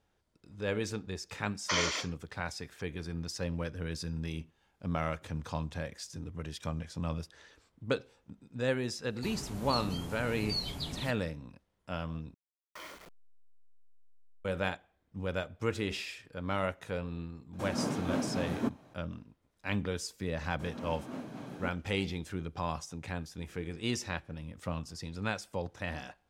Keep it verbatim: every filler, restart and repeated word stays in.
there isn't this cancellation of the classic figures in the same way there is in the American context, in the British context and others. But there is at least one very telling um, where that where that British, American, Western, let's say, um, Anglosphere habit of rampaging through the past and cancelling figures is happening in France, it seems, and that's Voltaire.